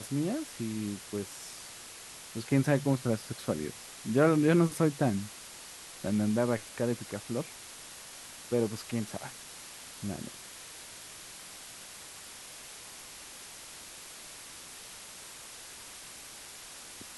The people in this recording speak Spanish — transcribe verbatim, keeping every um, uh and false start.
mías y pues, pues quién sabe cómo será su sexualidad. Yo, yo no soy tan, tan de andar acá de picaflor, pero pues quién sabe. No, no.